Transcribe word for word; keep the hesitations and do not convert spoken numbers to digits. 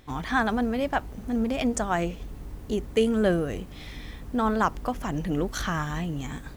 อ๋อทานแล้วมันไม่ได้แบบมันไม่ได้ enjoy eating เลยนอนหลับก็ฝันถึงลูกค้าอย่างเงี้ย